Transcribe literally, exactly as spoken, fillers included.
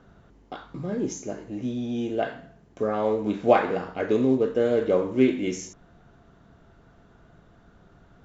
mine is slightly light brown with white lah I don't know whether your red is